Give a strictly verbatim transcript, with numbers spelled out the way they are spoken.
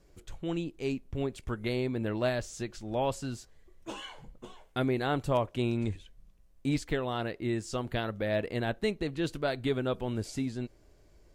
twenty-eight points per game in their last six losses. I mean, I'm talking East Carolina is some kind of bad, and I think they've just about given up on the season.